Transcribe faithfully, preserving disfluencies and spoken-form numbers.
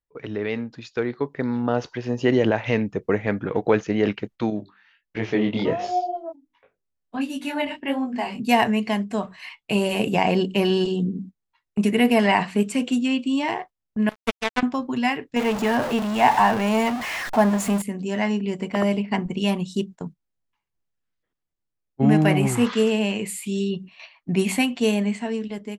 el evento histórico que más presenciaría la gente, por ejemplo, o cuál sería el que tú preferirías? Oh, oye, qué buenas preguntas. Ya, me encantó. Eh, ya, el, el, yo creo que la fecha que yo iría tan popular, pero yo iría a ver cuando se incendió la biblioteca de Alejandría en Egipto. Me parece Uf, que sí, dicen que en esa biblioteca